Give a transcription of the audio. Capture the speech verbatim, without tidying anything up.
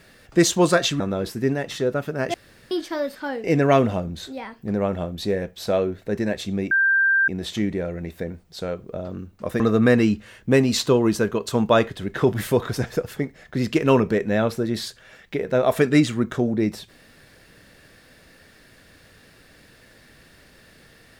This was actually on those. They didn't actually. I don't think they actually each other's homes. In their own homes. Yeah. In their own homes. Yeah. So they didn't actually meet in the studio or anything. So um, I think one of the many many stories they've got Tom Baker to record before, because I think because he's getting on a bit now. So they just get. I think these were recorded.